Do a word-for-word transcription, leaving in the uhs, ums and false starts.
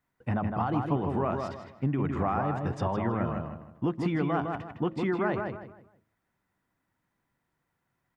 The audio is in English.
and a body full of rust into a drive that's all your own. Look to your left, look to your right.